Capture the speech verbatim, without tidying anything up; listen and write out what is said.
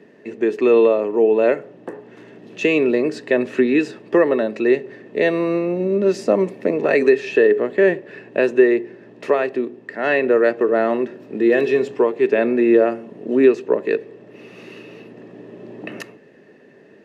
This little uh, roller chain links can freeze permanently in something like this shape, okay, as they try to kind of wrap around the engine sprocket and the uh, wheel sprocket.